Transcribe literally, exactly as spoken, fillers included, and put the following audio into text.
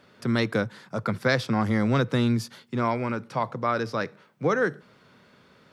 to make a, a confession on here. And one of the things, you know, I want to talk about is like, what are